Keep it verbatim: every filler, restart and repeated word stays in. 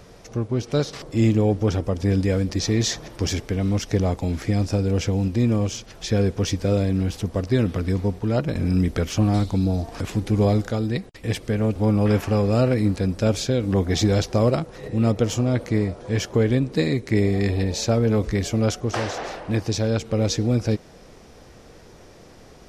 propuestas y luego pues a partir del día veintiséis pues esperamos que la confianza de los segundinos sea depositada en nuestro partido, en el Partido Popular, en mi persona como futuro alcalde. Espero pues, no defraudar, intentar ser lo que he sido hasta ahora, una persona que es coherente, que sabe lo que son las cosas necesarias para Sigüenza.